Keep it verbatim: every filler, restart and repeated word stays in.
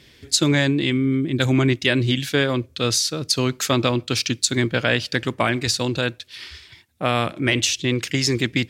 Im, in der humanitären Hilfe und das Zurückfahren der Unterstützung im Bereich der globalen Gesundheit äh, Menschen in Krisengebieten